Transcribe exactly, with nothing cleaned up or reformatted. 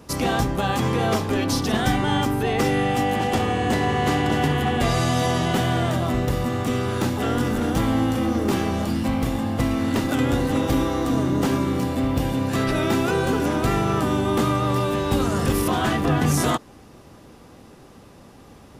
Got back up each time I fell. Uh-huh. Uh-huh. Uh-huh. The fire burns on.